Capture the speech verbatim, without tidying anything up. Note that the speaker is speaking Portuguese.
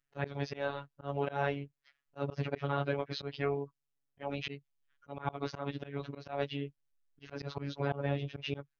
Aí eu comecei a, a namorar e tava bastante apaixonado. Era uma pessoa que eu realmente amava, gostava de estar junto, gostava de, de fazer as coisas com ela, né? A gente não tinha